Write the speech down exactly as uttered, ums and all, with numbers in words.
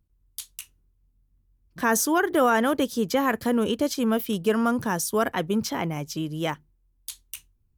Kasuwar Dawanau da ke jihar Kano ita ce mafi girman kasuwar abinci a Najeriya.